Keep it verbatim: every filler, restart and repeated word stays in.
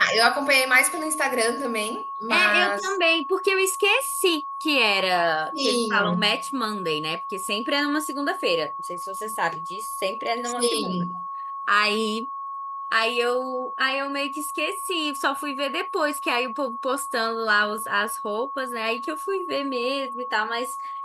Ah, eu acompanhei mais pelo Instagram também, É, eu mas também, porque eu esqueci que era, que eles falam sim, Match Monday, né? Porque sempre é numa segunda-feira. Não sei se você sabe disso, sempre é numa segunda. sim. Aí, aí eu, aí eu meio que esqueci, só fui ver depois, que aí o povo postando lá os- as roupas, né? Aí que eu fui ver mesmo e tal, mas